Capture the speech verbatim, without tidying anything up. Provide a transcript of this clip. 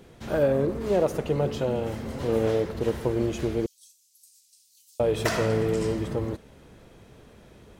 Nieraz takie mecze, które powinniśmy wygrać, wydaje się tutaj gdzieś tam